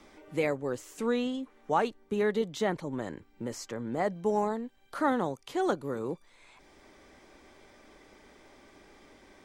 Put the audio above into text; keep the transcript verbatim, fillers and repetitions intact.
There were three white-bearded gentlemen, Mister Medbourne, Colonel Killigrew,